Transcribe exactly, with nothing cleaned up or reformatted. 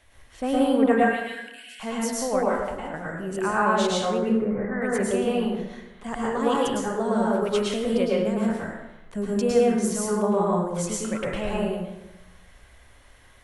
Fain would have henceforth ever these eyes shall read words again, that light of love which faded never, though dim so long with secret pain.